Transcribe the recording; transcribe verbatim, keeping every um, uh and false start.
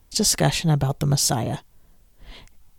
discussion about the Messiah.